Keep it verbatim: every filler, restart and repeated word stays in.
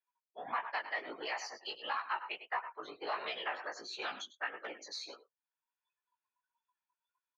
un mercat de lloguer assequible afecta positivament les decisions de localització.